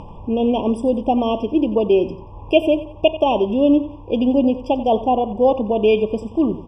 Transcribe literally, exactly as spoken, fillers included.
nonna am soodi tamate ɗiɗi boɗeeje kese pettaade joni eɗi ngoni caggal carotte gooto boɗeejo kese fulɓe